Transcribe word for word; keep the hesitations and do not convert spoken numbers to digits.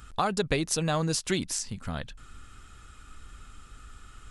Our debates are now in the streets, he cried.